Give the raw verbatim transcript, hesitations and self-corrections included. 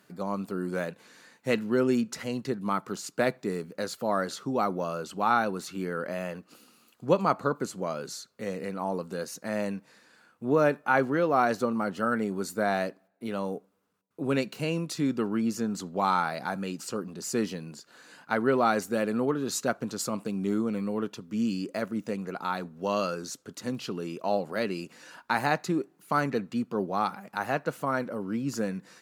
gone through that had really tainted my perspective as far as who I was, why I was here, and what my purpose was in, in all of this. And what I realized on my journey was that, you know, when it came to the reasons why I made certain decisions, I realized that in order to step into something new and in order to be everything that I was potentially already, I had to find a deeper why. I had to find a reason